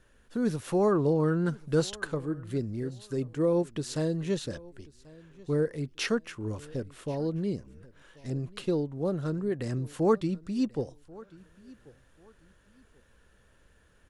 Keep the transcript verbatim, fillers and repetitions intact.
Through the forlorn, dust-covered vineyards they drove to San Giuseppe, where a church roof had fallen in and killed one hundred forty people.